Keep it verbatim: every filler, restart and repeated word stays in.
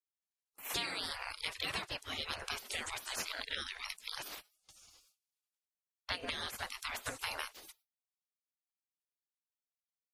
seeing if other people had invested with us in an algorithm and knows whether there's something that's